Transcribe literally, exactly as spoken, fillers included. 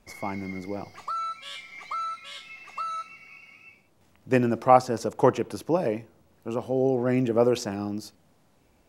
find them as well. Then in the process of courtship display, there's a whole range of other sounds